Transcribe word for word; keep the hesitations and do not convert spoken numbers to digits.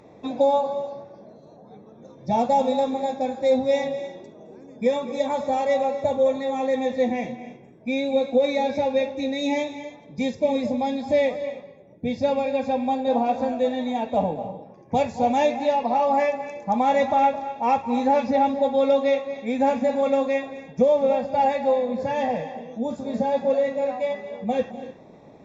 को ज्यादा विलंब न करते हुए, क्योंकि यहाँ सारे वक्ता बोलने वाले में से हैं कि वह कोई ऐसा व्यक्ति नहीं है जिसको इस मंच से पिछड़ा वर्ग संबंध में भाषण देने नहीं आता हो, पर समय की अभाव है हमारे पास। आप इधर से हमको बोलोगे, इधर से बोलोगे, जो व्यवस्था है, जो विषय है, उस विषय को लेकर के मैं